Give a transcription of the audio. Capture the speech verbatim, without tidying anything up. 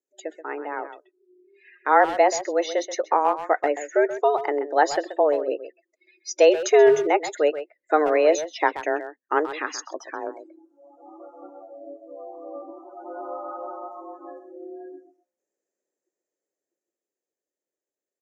to find out. Our best wishes to all for a fruitful and blessed Holy Week. Stay tuned next week for Maria's chapter on Paschaltide.